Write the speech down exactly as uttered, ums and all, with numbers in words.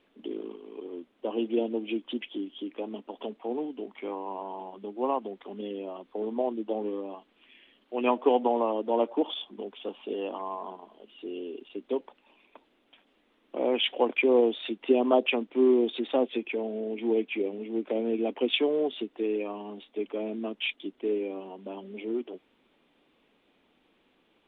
de, d'arriver à un objectif qui est, qui est quand même important pour nous. Donc, euh, donc voilà, donc on est, pour le moment, on est dans le, on est encore dans la, dans la course. Donc ça, c'est, euh, c'est, c'est top. Euh, je crois que c'était un match un peu, c'est ça, c'est qu'on jouait, on jouait quand même avec la pression. C'était, euh, c'était quand même un match qui était euh, ben, en jeu. Donc